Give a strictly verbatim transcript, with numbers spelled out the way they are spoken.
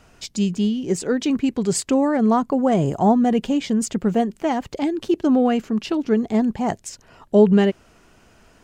H D D is urging people to store and lock away all medications to prevent theft and keep them away from children and pets. Old medications